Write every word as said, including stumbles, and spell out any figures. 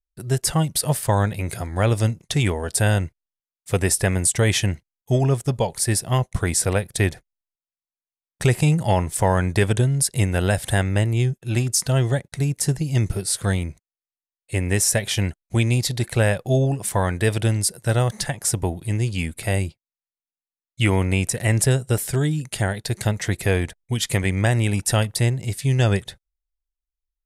the types of foreign income relevant to your return. For this demonstration, all of the boxes are pre-selected. Clicking on Foreign Dividends in the left-hand menu leads directly to the input screen. In this section, we need to declare all foreign dividends that are taxable in the U K. You'll need to enter the three character country code, which can be manually typed in if you know it.